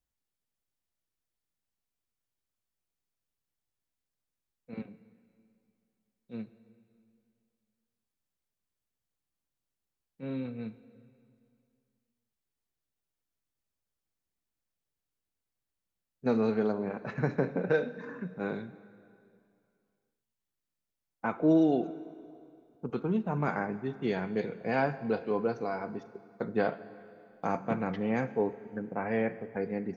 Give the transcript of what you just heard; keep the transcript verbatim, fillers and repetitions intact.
Mmm. Mmm. Mmm, mhm. Nonton film ya? Heeh. Aku sebetulnya sama aja sih ya, hampir ya sebelas dua belas lah habis kerja, apa namanya, full time yang terakhir, terus akhirnya dis